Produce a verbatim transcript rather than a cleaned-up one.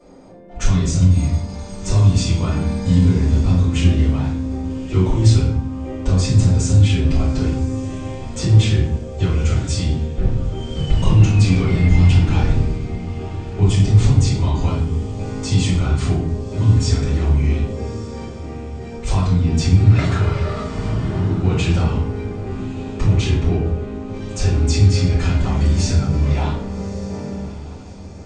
创业三年，早已习惯一个人的办公室夜晚，由亏损到现在的三十人团队，坚持有了转机，空中几朵烟花盛开，我决定放弃光环，继续赶赴梦想的邀约。发动引擎的那一刻，我知道不止步才能清晰地看到理想的模样。